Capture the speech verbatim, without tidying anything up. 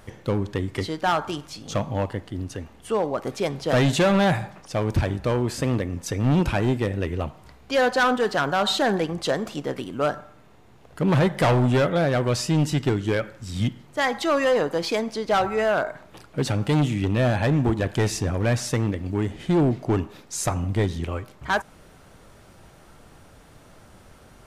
到地極，直到地極，作我嘅見證，做我的見證。第二章呢，就提到聖靈整體嘅嚟臨。第二章就講到聖靈整體的理論。咁喺舊約呢，有個先知叫約珥，在舊約有個先知叫約珥，佢曾經預言呢，喺末日嘅時候呢，聖靈會澆灌神嘅兒女。他